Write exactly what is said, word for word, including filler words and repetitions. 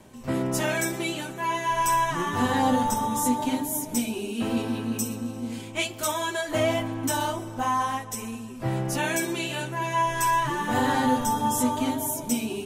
Turn me around. No matter who's against me, ain't gonna let nobody turn me around. No matter who's against me.